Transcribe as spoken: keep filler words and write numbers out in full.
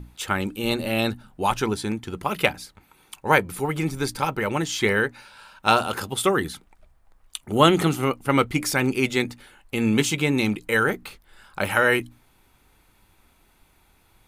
chime in and watch or listen to the podcast. All right, before we get into this topic, I want to share uh, a couple stories. One comes from, from a peak signing agent in Michigan named Eric. I hired...